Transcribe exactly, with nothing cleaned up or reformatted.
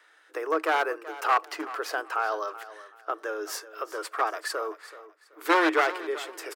They look at in the top two percentile of, of those of those products. So very dry conditions